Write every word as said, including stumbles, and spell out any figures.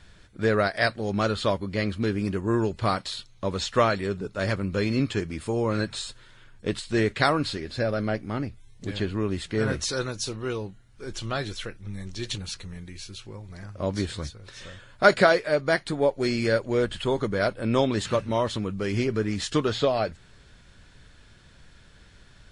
there are outlaw motorcycle gangs moving into rural parts of Australia that they haven't been into before, and it's it's their currency. It's how they make money, which yeah. is really scary. And it's, and it's a real, it's a major threat in Indigenous communities as well now. Obviously. So, so. Okay, uh, back to what we uh, were to talk about. And normally Scott Morrison would be here, but he stood aside.